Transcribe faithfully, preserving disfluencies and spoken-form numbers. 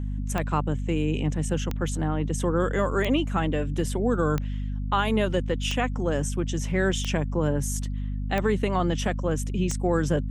psychopathy, antisocial personality disorder, or, or any kind of disorder, I know that the checklist, which is Hare's checklist, everything on the checklist, he scores a